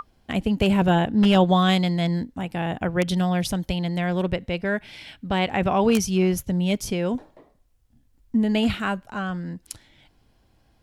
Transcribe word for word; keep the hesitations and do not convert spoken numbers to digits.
I think they have a Mia one and then like a original or something, and they're a little bit bigger, but I've always used the Mia two. And then they have um,